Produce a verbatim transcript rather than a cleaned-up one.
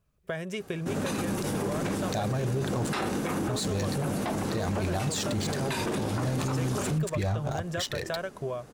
पंहिंजी फिल्मी करियर जी शुरुआत Dabei wird auf Auswerte der Ambulanz-Stichtag vor einigen fünf Jahren abgestellt.